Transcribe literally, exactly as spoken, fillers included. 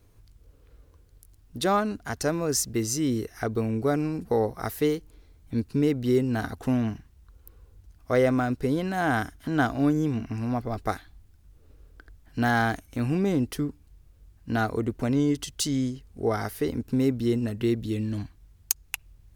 John Atta Mills bezii abangua no wɔ afe mpem ebien na akron. Ɔyɛ mampanyin a na onyim nhoma papa. Na nhoma ntu na odipɔni tutui wɔ afe mpem ebien na duebien no.